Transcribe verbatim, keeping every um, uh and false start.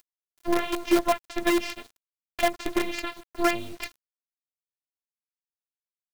Range of activation. Activation range.